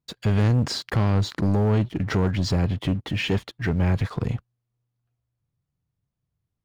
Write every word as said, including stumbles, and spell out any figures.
Events caused Lloyd George's attitude to shift dramatically.